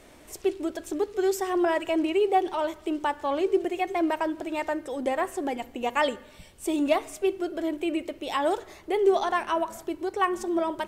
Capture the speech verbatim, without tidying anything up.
Speedboat tersebut berusaha melarikan diri dan oleh tim patroli diberikan tembakan peringatan ke udara sebanyak tiga kali. Sehingga speedboat berhenti di tepi alur dan dua orang awak speedboat langsung melompat